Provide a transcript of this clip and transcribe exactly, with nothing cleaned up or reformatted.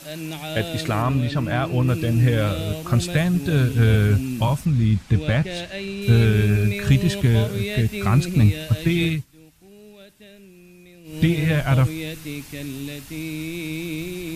at islam ligesom er under den her konstante øh, offentlige debat, øh, kritiske øh, granskning, og det, det er der